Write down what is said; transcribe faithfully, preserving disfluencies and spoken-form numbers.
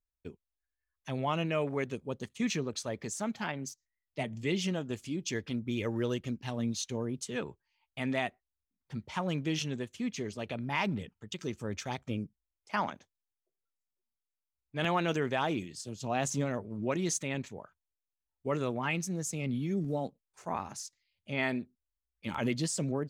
I want to know where the, what the future looks like, because sometimes that vision of the future can be a really compelling story too. And that compelling vision of the future is like a magnet, particularly for attracting talent. And then I want to know their values. So, so I'll ask the owner, what do you stand for? What are the lines in the sand you won't cross? And you know, are they just some words